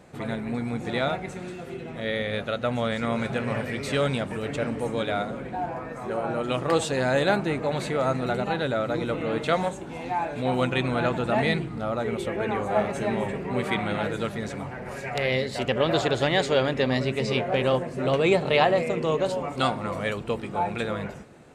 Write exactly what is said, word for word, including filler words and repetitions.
Final muy muy peleada, eh, tratamos de no meternos en fricción y aprovechar un poco la, lo, lo, los roces adelante y cómo se iba dando la carrera, la verdad que lo aprovechamos, muy buen ritmo del auto también, la verdad que nos sorprendió, estuvimos muy firmes durante todo el fin de semana. Eh, si te pregunto si lo soñás, obviamente me decís que sí, pero ¿lo veías real esto en todo caso? No, no, era utópico completamente.